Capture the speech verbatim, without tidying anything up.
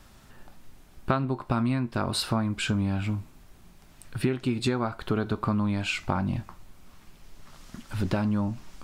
Pan Bóg pamięta o swoim przymierzu, w wielkich dziełach, które dokonujesz, Panie, w daniu